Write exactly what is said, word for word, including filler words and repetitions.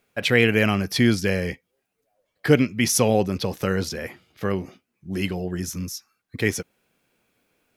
that traded in on a Tuesday couldn't be sold until Thursday for legal reasons. In case it